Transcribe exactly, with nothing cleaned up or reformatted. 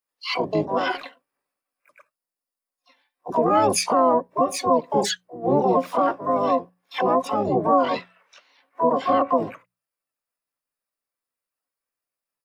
should be black. The line score this week is really a flat line, and I'll tell you why. What happened